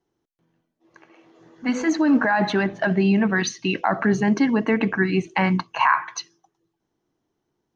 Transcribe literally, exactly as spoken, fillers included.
This is when graduates of the university are presented with their degrees and "capped".